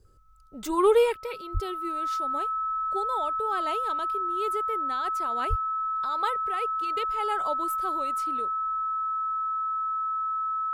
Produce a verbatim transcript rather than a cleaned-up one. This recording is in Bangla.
জরুরি একটা ইন্টারভিউয়ের সময় কোনও অটোওয়ালাই আমাকে নিয়ে যেতে না চাওয়ায় আমার প্রায় কেঁদে ফেলার অবস্থা হয়েছিল।